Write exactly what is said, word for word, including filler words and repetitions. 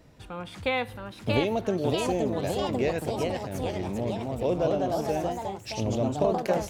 יש ממש כיף, ממש כיף. ואם אתם רוצים להסגר את עצמכם וללמוד עוד על הנושא, יש לנו גם פודקאסט